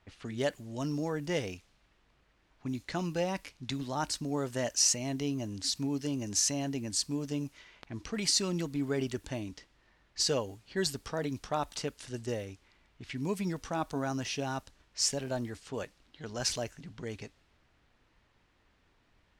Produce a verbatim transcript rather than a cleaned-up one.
for yet one more day. When you come back, do lots more of that sanding and smoothing and sanding and smoothing, and pretty soon you'll be ready to paint. So, here's the parting prop tip for the day. If you're moving your prop around the shop, set it on your foot. You're less likely to break it.